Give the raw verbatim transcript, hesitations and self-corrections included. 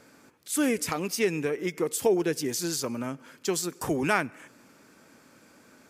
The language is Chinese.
最常见的一个错误的解释是什么呢？就是苦难